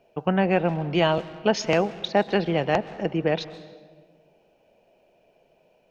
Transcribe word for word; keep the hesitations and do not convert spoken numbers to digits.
la Segona Guerra Mundial la seu s'ha traslladat a diversos